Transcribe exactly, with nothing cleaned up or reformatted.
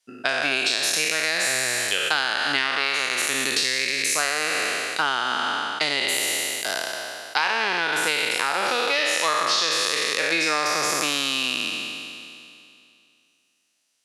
uh, being safe, I guess. Yep. Uh, nowadays, it's been deteriorating slightly. Uh, and it's, uh, I don't know if it's out of focus or if it's just, if, if these are all supposed to be